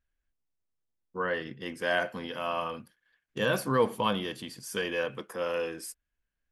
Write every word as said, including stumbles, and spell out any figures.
Right, exactly. Um, yeah, that's real funny that you should say that because